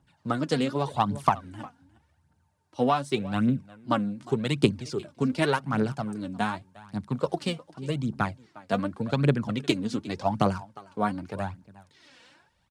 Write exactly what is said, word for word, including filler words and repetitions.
มันก็จะเรียกว่าความฝันฮะเพราะว่าสิ่งนั้นมันคุณไม่ได้เก่งที่สุดคุณแค่รักมันแล้วทำเงินได้นะครับคุณก็โอเคทำได้ดีไปแต่มันคุณก็ไม่ได้เป็นคนที่เก่งที่สุดในท้องตลาดว่าอย่างนั้นก็ได้